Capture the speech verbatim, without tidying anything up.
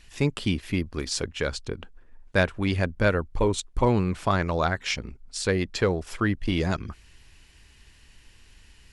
think he feebly suggested that we had better postpone final action, say till three p m